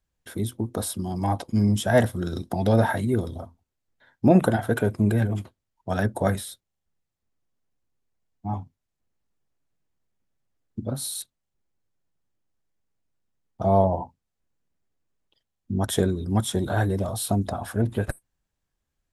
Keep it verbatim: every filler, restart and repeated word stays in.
الفيسبوك بس ما ما أعت- مش عارف الموضوع ده حقيقي ولا. ممكن على فكرة يكون جاله. هو لعيب كويس. اه. بس. اه. ماتش الماتش الأهلي ده أصلا بتاع أفريقيا